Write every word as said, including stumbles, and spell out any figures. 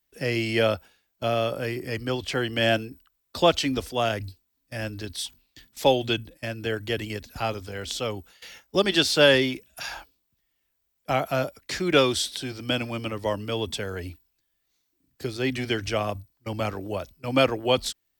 a uh, uh, a, a military man clutching the flag, and it's folded, and they're getting it out of there. So let me just say uh, uh, kudos to the men and women of our military, because they do their job no matter what. No matter what's